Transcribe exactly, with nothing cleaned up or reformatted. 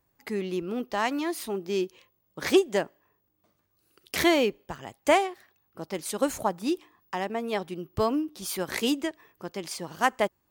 que les montagnes sont des rides créées par la terre quand elle se refroidit, à la manière d'une pomme qui se ride quand elle se ratatit.